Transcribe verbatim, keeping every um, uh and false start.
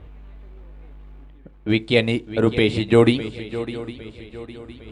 विकी आणि रुपेश जोडी